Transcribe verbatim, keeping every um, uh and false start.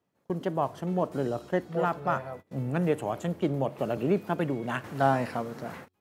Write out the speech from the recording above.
คุณจะบอกฉันหมดเลยเหรอเคล็ดลับอ่ะงั้นเดี๋ยวขอฉันกินหมดก่อนแล้วเดี๋ยวรีบเข้าไปดูนะได้ครับอาจารย์